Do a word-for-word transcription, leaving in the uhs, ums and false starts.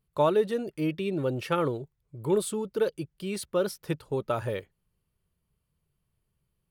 Collagen अठारह वंशाणु गुणसूत्र इक्कीस पर स्थित होता है।